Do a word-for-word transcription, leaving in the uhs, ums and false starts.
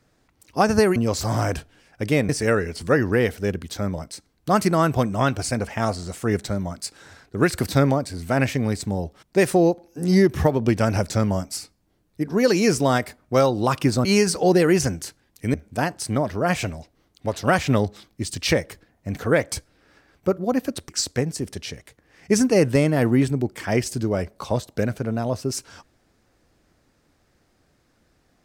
Either they're in your side. Again, this area, it's very rare for there to be termites. ninety-nine point nine percent of houses are free of termites. The risk of termites is vanishingly small. Therefore, you probably don't have termites. It really is like, well, luck is on is or there isn't. And that's not rational. What's rational is to check and correct. But what if it's expensive to check? Isn't there then a reasonable case to do a cost-benefit analysis